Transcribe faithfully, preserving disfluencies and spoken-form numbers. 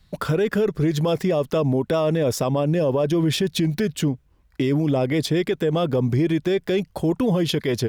હું ખરેખર ફ્રિજમાંથી આવતા મોટા અને અસામાન્ય અવાજો વિશે ચિંતિત છું. એવું લાગે છે કે તેમાં ગંભીર રીતે કંઈક ખોટું હોઈ શકે છે.